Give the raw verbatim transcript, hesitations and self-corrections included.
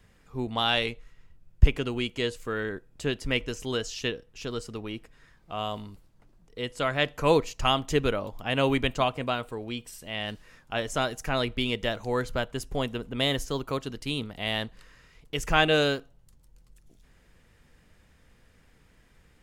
who my pick of the week is for to, to make this list, shit, shit list of the week. Um, it's our head coach, Tom Thibodeau. I know we've been talking about him for weeks, and uh, it's not. It's kind of like being a dead horse, but at this point, the, the man is still the coach of the team, and it's kind of